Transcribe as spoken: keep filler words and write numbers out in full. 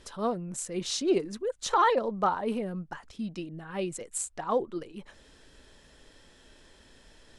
tongue say she is with child by him, but he denies it stoutly.